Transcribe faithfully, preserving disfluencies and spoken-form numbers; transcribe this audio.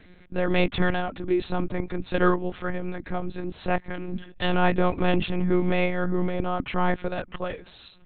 there may turn out to be something considerable for him that comes in second, and I don't mention who may or who may not try for that place.